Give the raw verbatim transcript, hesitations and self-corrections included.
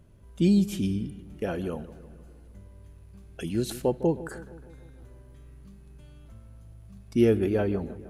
第一题要用 a useful book， 第二个要用